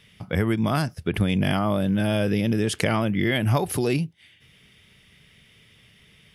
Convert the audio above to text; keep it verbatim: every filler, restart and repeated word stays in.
every month between now and uh, the end of this calendar year. And hopefully